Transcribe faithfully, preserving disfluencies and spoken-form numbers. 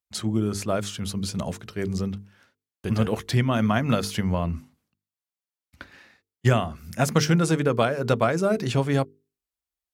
Zuge des Livestreams so ein bisschen aufgetreten sind. Und halt auch Thema in meinem Livestream waren. Ja, erstmal schön, dass ihr wieder bei, dabei seid. Ich hoffe, ihr habt